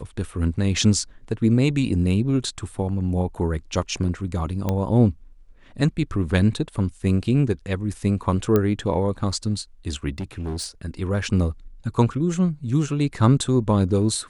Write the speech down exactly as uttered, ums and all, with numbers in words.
of different nations that we may be enabled to form a more correct judgment regarding our own, and be prevented from thinking that everything contrary to our customs is ridiculous and irrational, a conclusion usually come to by those